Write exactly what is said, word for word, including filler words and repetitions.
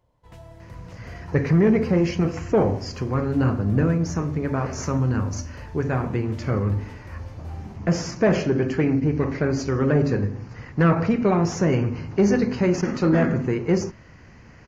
The communication of thoughts to one another, knowing something about someone else without being told, especially between people closely related. Now, people are saying, is it a case of telepathy? Is